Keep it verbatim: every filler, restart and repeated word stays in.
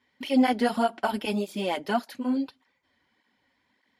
Championnat d'Europe organisé à Dortmund.